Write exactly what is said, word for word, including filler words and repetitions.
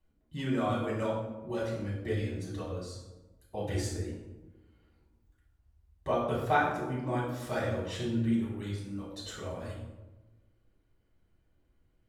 You and I, we're not working with billions of dollars, obviously. But the fact that we might fail shouldn't be the reason not to try.